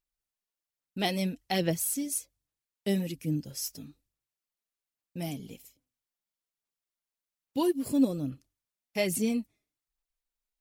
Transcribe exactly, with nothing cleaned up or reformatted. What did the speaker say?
Mənim əvəzsiz ömür gün dostum. Müəllif. Boy buxun onun, həzin,